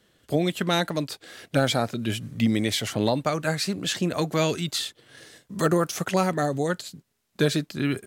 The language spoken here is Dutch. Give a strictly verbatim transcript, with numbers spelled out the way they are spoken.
sprongetje maken. Want daar zaten dus die ministers van Landbouw. Daar zit misschien ook wel iets waardoor het verklaarbaar wordt. Daar zit